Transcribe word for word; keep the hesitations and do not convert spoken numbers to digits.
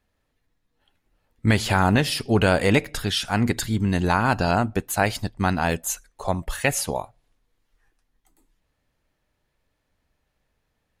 Mechanisch oder elektrisch angetriebene Lader bezeichnet man als Kompressor.